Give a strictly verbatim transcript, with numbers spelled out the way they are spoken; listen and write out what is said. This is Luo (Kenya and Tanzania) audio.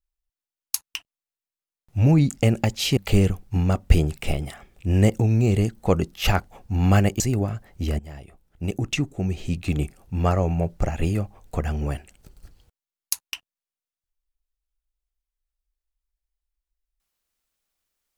Moi en achiel ker ma piny Kenya. Ne ong'ere kod chak mane isiwa ya Nyayo. Ne otiyo kuom higni maromo prariyo kod ang'wen.